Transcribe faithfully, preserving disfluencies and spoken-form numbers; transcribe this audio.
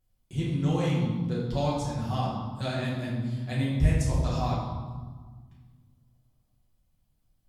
Him knowing the thoughts and heart uh, and, and, and intents of the heart.